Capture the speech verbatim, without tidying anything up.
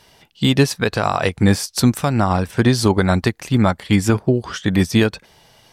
jedes Wetterereignis zum Fanal für die sogenannte Klimakrise hochstilisiert